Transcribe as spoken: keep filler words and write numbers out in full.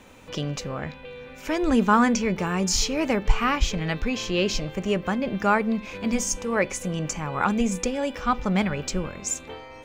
tour. Friendly volunteer guides share their passion and appreciation for the abundant garden and historic singing tower on these daily complimentary tours.